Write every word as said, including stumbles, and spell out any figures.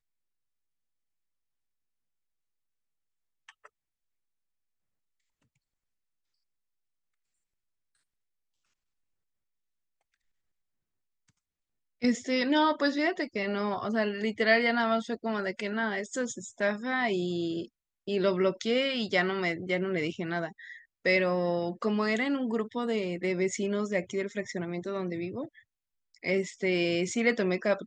Este, no, pues fíjate que no, o sea, literal ya nada más fue como de que nada, esto es estafa y, y lo bloqueé y ya no me, ya no le dije nada. Pero como era en un grupo de, de vecinos de aquí del fraccionamiento donde vivo, este, sí le tomé cap-